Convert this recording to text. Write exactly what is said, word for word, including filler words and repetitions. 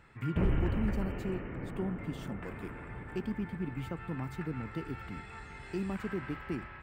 ভিডিওর প্রথমেই জানাচ্ছে স্টোন ফিশ সম্পর্কে। এটি পৃথিবীর বিষাক্ত মাছেদের মধ্যে একটি। এই মাছেদের দেখতে